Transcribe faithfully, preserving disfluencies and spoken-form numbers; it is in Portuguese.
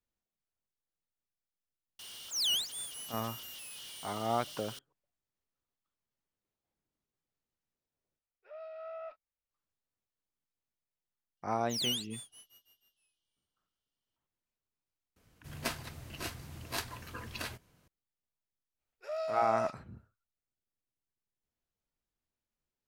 Ah, ah, tá. Ah, entendi. Ah,